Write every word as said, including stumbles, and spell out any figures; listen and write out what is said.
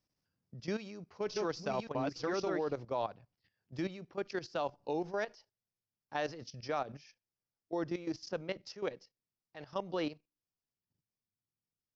Do you put so yourself, you, when you hear the word of God, do you put yourself over it as its judge, or do you submit to it and humbly